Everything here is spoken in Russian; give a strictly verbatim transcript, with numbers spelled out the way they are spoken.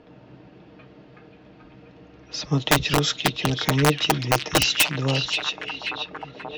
смотреть русские кинокомедии две тысячи двадцать